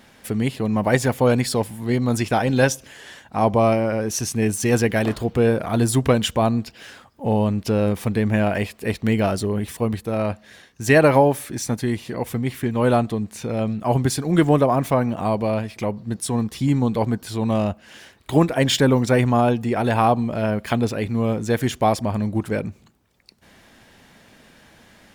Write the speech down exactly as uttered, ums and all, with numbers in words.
für mich. Und man weiß ja vorher nicht so, auf wen man sich da einlässt. Aber es ist eine sehr, sehr geile Truppe. Alle super entspannt. Und äh, von dem her echt, echt mega. Also ich freue mich da sehr darauf. Ist natürlich auch für mich viel Neuland und ähm, auch ein bisschen ungewohnt am Anfang. Aber ich glaube, mit so einem Team und auch mit so einer Grundeinstellung, sag ich mal, die alle haben, äh, kann das eigentlich nur sehr viel Spaß machen und gut werden.